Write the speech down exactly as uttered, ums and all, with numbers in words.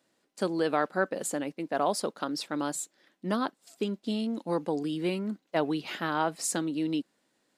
to live our purpose. And I think that also comes from us not thinking or believing that we have some unique